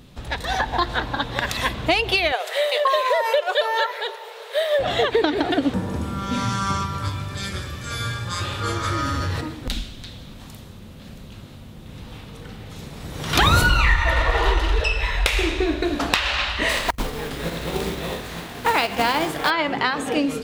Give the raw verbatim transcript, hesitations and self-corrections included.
Thank you. All right, guys, I am asking